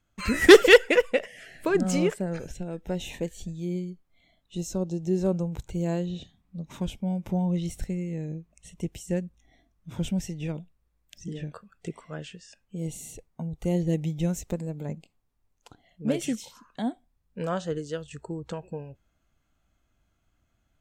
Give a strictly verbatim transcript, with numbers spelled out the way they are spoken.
Faut non, dire. Ça, ça va pas, je suis fatiguée. Je sors de deux heures d'embouteillage. Donc franchement, pour enregistrer euh, cet épisode, franchement, c'est dur. Là. C'est Bien dur. T'es courageuse. Yes, embouteillage d'Abidjan, c'est pas de la blague. Bah, Mais c'est... Coup... Hein? Non, j'allais dire, du coup, autant qu'on...